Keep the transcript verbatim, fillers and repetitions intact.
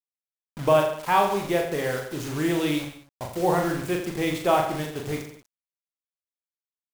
But how we get there is really a four hundred fifty page document that takes